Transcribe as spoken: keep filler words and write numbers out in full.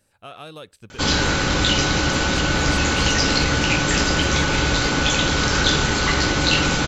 I, I liked the bit.